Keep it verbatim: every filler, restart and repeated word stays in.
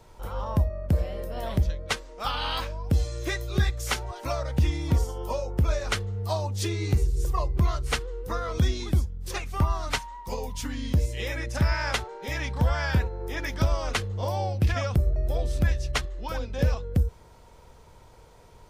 Oh, baby. Ah, hit licks, Florida Keys, old player, old cheese, smoke blunts, burn leaves, take funds, gold trees. Anytime, any grind, any gun, I don't care, won't snitch, wouldn't dare.